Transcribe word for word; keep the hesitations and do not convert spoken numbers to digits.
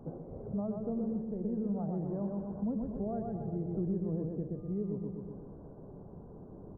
Nós estamos inseridos numa região muito forte de turismo receptivo.